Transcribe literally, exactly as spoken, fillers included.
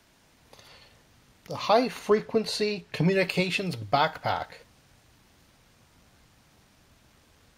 The High Frequency Communications Backpack.